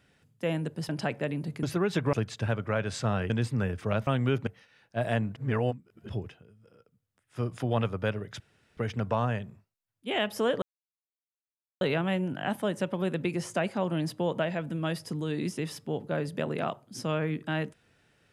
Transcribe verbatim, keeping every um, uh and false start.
then the person take that into consideration. Because there is a great to have a greater say, and isn't there, for our throwing movement and more put, for for want of a better expression, a buy-in. Yeah, absolutely. I mean, athletes are probably the biggest stakeholder in sport. They have the most to lose if sport goes belly up. So uh,